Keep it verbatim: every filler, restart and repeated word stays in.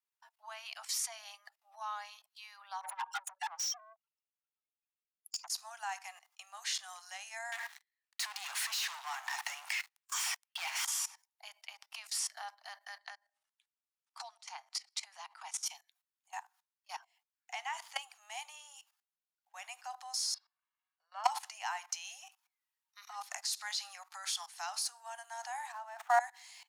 way of saying why you love it. It's more like an emotional layer to the official one, I think. Yes, it, it gives a, a, a, a content to that question. Yeah. Yeah. And I think many wedding couples love the idea mm-hmm. of expressing your personal vows to one another. However,